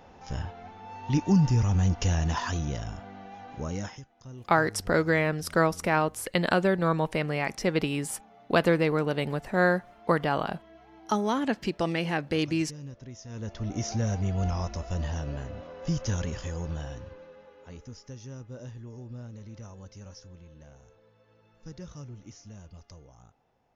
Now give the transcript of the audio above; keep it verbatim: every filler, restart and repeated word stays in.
Arts programs, Girl Scouts, and other normal family activities, whether they were living with her or Della. A lot of people may have babies.